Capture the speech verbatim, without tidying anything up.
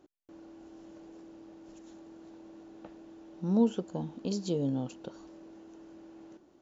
музыка из девяностых